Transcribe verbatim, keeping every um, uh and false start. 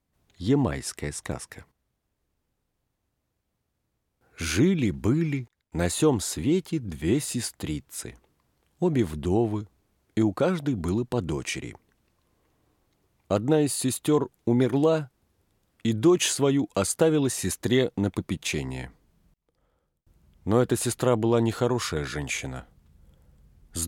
Ямайская сказка. Жили-были на сём свете две сестрицы, обе вдовы, и у каждой было по дочери. Одна из сестер умерла, и дочь свою оставила сестре на попечение. Но эта сестра была нехорошая женщина. С